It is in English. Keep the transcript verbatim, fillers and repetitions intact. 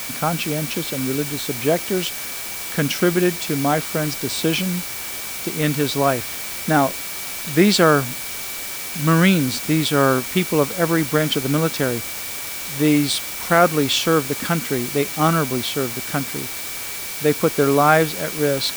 Conscientious and religious objectors contributed to my friend's decision to end his life. Now, these are Marines. These are people of every branch of the military. These proudly serve the country. They honorably serve the country. They put their lives at risk